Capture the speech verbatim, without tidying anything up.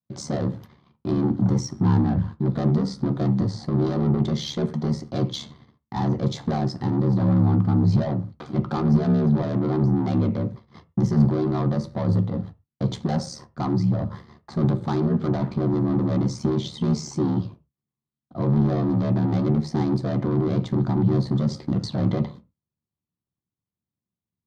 itself in this manner. Look at this, look at this. So we are going to just shift this H as H plus, and this double bond comes here. It comes here means what? It becomes negative. This is going out as positive. H plus comes here. So the final product here we're going to get is C H three C. Over here we get a negative sign. So I told you H will come here. So just let's write it.